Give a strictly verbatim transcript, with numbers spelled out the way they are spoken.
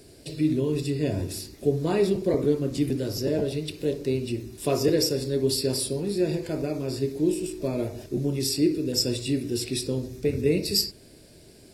bilhões de reais. Com mais um programa Dívida Zero, a gente pretende fazer essas negociações e arrecadar mais recursos para o município dessas dívidas que estão pendentes.